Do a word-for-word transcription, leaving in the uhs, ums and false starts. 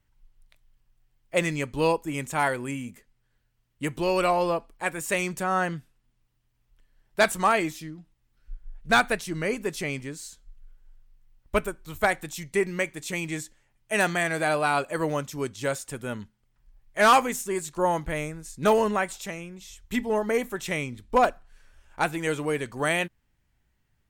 and then you blow up the entire league. You blow it all up at the same time. That's my issue. Not that you made the changes, but the, the fact that you didn't make the changes in a manner that allowed everyone to adjust to them. And obviously it's growing pains. No one likes change. People are made for change. But I think there's a way to grand